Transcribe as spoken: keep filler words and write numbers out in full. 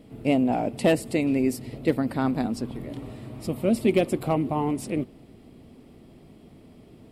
in uh, testing these different compounds that you get? So first we get the compounds in